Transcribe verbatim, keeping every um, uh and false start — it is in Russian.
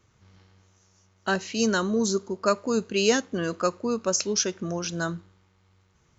афина музыку какую приятную какую послушать можно